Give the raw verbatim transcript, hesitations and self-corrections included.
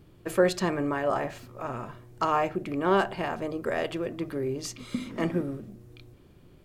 The first time in my life, uh, I, who do not have any graduate degrees and who